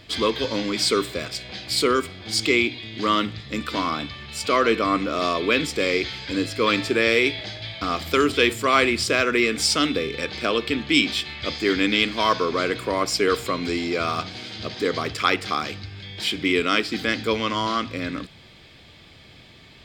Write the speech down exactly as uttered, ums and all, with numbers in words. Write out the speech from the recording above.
Local-only Surf Fest. Surf, skate, run, and climb. Started on uh, Wednesday, and it's going today, uh, Thursday, Friday, Saturday, and Sunday at Pelican Beach up there in Indian Harbor, right across there from the, uh, up there by Tai Tai. Should be a nice event going on, and